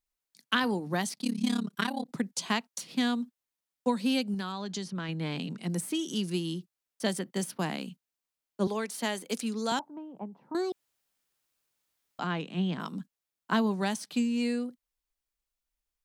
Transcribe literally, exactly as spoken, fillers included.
I will rescue him. I will protect him, for he acknowledges my name. And the C E V says it this way. The Lord says, if you love me and truly I am, I will rescue you